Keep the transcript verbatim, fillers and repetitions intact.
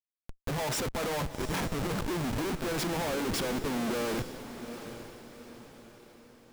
ha separat ordgrupper som har liksom under